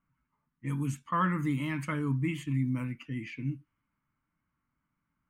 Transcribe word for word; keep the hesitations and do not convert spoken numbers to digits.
It was part of the anti-obesity medication.